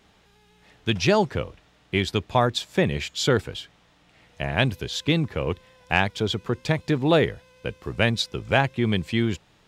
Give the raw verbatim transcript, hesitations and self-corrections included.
The gel coat is the part's finished surface, and the skin coat acts as a protective layer that prevents the vacuum-infused